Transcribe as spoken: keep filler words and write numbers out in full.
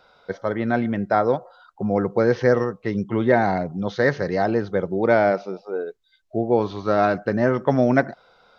estar bien alimentado, como lo puede ser que incluya, no sé, cereales, verduras, este, jugos, o sea, tener como una